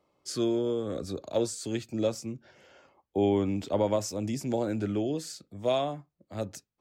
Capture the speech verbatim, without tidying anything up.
zu, also auszurichten lassen. Und aber was an diesem Wochenende los war, hat